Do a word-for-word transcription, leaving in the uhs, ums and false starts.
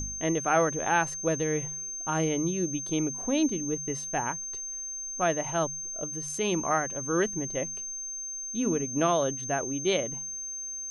And if I were to ask whether I and you became acquainted with this fact by the help of the same art of arithmetic, you would acknowledge that we did.